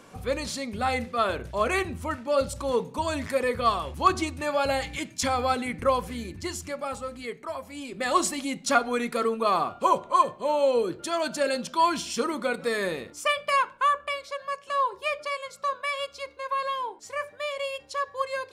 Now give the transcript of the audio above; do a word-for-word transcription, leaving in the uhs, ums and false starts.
Finishing line पर और इन footballs को गोल करेगा वो जीतने वाला है इच्छा वाली ट्रॉफी। जिसके पास होगी ये ट्रॉफी मैं उसी की इच्छा पूरी करूंगा। हो हो हो चलो चैलेंज को शुरू करते हैं। सेंटा आप टेंशन मत लो, ये चैलेंज तो मैं ही जीतने वाला हूँ। सिर्फ मेरी इच्छा पूरी होगी